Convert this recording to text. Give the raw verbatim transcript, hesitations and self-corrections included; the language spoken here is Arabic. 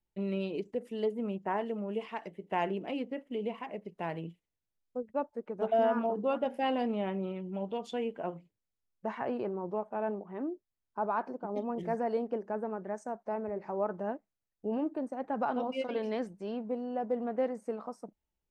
ان الطفل لازم يتعلم وليه حق في التعليم، اي طفل ليه حق في التعليم. بالظبط كده احنا. فالموضوع ده فعلا يعني موضوع شيق قوي. ده حقيقي الموضوع فعلا مهم. هبعتلك عموما كذا لينك لكذا مدرسة بتعمل الحوار ده، وممكن ساعتها بقى طب يا نوصل ريت. الناس دي بال... بالمدارس الخاصة